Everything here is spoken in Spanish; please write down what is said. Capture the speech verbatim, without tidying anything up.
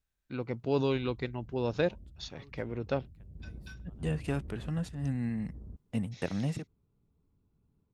lo que puedo y lo que no puedo hacer. O sea, es que es brutal. Ya es que las personas en, en internet se